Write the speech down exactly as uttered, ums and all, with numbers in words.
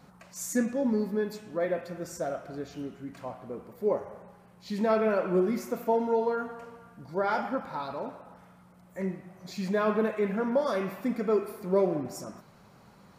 Simple movements right up to the setup position, which we talked about before. She's now going to release the foam roller, grab her paddle, and she's now going to, in her mind, think about throwing something.